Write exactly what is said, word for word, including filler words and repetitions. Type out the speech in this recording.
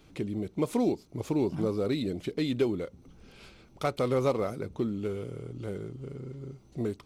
كلمة مفروض مفروض نعم. نظريا في أي دولة قطع نظر على كل ما